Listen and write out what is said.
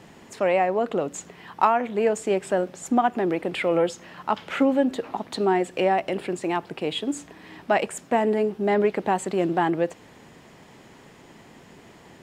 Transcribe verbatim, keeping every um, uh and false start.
For A I workloads, our Leo C X L smart memory controllers are proven to optimize A I inferencing applications by expanding memory capacity and bandwidth